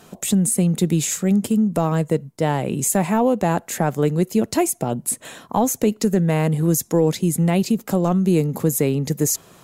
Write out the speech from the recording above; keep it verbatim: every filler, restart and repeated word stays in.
Options seem to be shrinking by the day. So how about travelling with your taste buds? I'll speak to the man who has brought his native Colombian cuisine to the